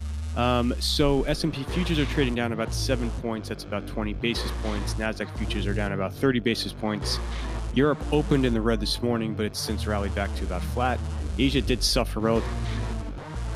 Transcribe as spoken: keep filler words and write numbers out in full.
Um, so S and P futures are trading down about seven points. That's about twenty basis points. NASDAQ futures are down about thirty basis points. Europe opened in the red this morning, but it's since rallied back to about flat. Asia did suffer relatively